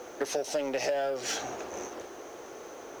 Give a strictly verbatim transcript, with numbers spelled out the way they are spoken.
wonderful thing to have